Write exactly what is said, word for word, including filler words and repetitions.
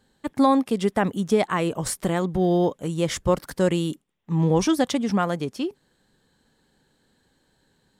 Triatlon, keďže tam ide aj o streľbu, je šport, ktorý môžu začať už malé deti?